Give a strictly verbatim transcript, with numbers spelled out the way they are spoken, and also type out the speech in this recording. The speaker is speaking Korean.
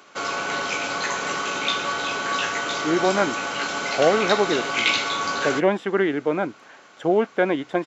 일본은 덜 회복이 됐습니다. 그러니까 이런 식으로 일본은 좋을 때는 이천십칠